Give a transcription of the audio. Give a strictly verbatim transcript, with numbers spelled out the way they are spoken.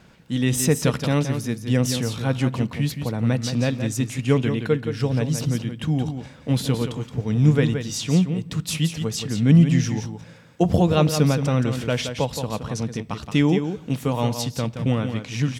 Il est sept heures quinze et vous êtes bien sur Radio Campus pour la matinale des étudiants de l'école de journalisme de Tours. On se retrouve pour une nouvelle édition et tout de suite, voici le menu du jour. Au programme ce matin, le Flash Sport sera présenté par Théo. On fera ensuite un point avec Jules